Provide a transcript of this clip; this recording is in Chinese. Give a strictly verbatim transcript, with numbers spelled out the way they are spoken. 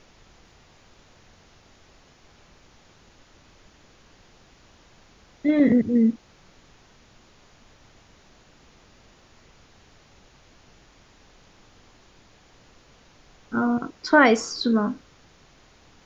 嗯嗯嗯。啊，Twice 是吗？